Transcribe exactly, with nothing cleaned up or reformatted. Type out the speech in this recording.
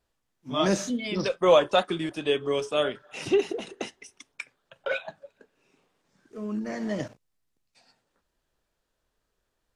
Machine, bro, I tackle you today, bro. Sorry. Oh, nana.